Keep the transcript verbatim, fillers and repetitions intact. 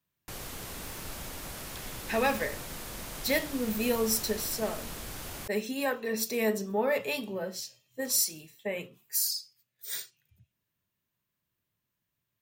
However, Jin reveals to Sun that he understands more English than she thinks.